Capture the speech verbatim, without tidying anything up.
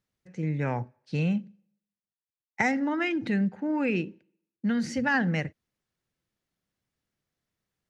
Ti gli occhi è il momento in cui non si va al mer